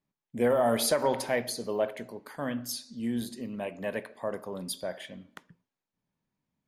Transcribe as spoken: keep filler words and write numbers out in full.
There are several types of electrical currents used in magnetic particle inspection.